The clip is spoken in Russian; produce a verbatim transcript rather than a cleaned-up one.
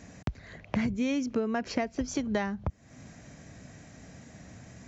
надеюсь будем общаться всегда